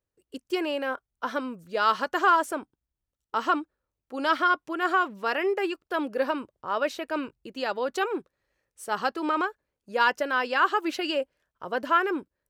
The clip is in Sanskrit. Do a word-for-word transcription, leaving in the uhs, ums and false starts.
इत्यनेन अहं व्याहतः आसम्। अहं पुनः पुनः वरण्डयुक्तं गृहम् आवश्यकम् इति अवोचम्, सः तु मम याचनायाः विषये अवधानं